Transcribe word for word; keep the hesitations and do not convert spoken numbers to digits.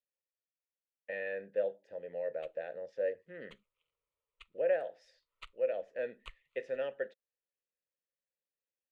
And they'll tell me more about that, and I'll say, hmm, what else? What else? And it's an opportunity